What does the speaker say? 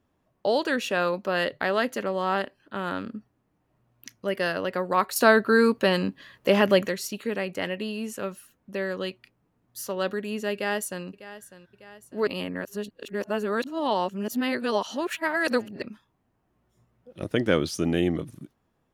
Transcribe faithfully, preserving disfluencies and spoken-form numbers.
older show, but I liked it a lot. Um, like a like a rock star group, and they had like their secret identities of their like celebrities, I guess, and I guess and I guess and that's the whole I think that was the name of